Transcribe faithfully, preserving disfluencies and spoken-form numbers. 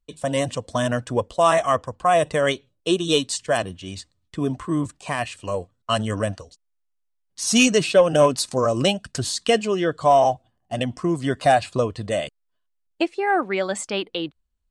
financial planner to apply our proprietary eighty-eight strategies to improve cash flow on your rentals. See the show notes for a link to schedule your call and improve your cash flow today. If you're a real estate agent